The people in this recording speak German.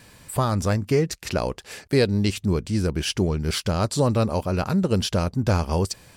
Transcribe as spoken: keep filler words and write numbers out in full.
Fahn sein Geld klaut, werden nicht nur dieser bestohlene Staat, sondern auch alle anderen Staaten daraus